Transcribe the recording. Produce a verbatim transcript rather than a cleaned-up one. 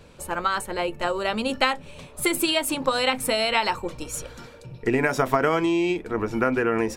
armadas a la dictadura militar, se sigue sin poder acceder a la justicia. Elena Zaffaroni, representante de la organización